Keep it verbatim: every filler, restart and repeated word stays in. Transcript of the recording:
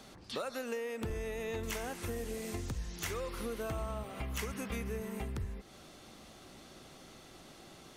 बदले में मैं तेरे जो खुदा खुद भी दे।